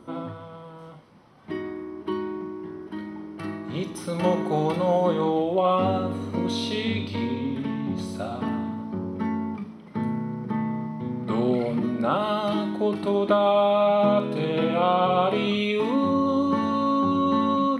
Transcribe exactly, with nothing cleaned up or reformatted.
いつもこの世は不思議さ。どんなことだってありう